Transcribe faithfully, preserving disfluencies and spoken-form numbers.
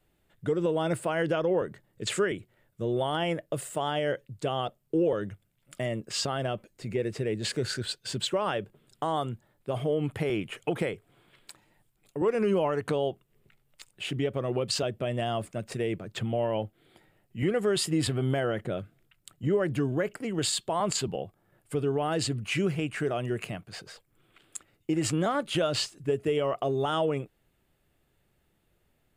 Go to the line of fire dot org. It's free. the line of fire dot org and sign up to get it today. Just go su- subscribe on the home page. Okay. I wrote a new article. Should be up on our website by now, if not today, by tomorrow. Universities of America, you are directly responsible for the rise of Jew hatred on your campuses. It is not just that they are allowing